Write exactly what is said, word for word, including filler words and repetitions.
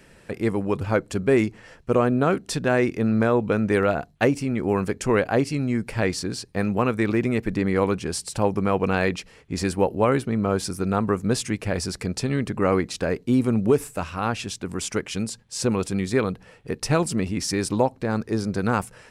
I ever would hope to be. But I note today in Melbourne there are eighty, new, or in Victoria, eighty new cases, and one of their leading epidemiologists told the Melbourne Age, he says, what worries me most is the number of mystery cases continuing to grow each day, even with the harshest of restrictions, similar to New Zealand. It tells me, he says, lockdown isn't enough.